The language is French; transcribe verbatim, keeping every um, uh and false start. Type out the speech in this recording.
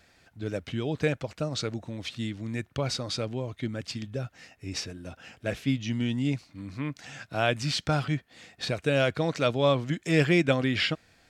de la plus haute importance à vous confier. Vous n'êtes pas sans savoir que Mathilda, et celle-là, la fille du meunier, mm-hmm, a disparu. Certains racontent l'avoir vue errer dans les champs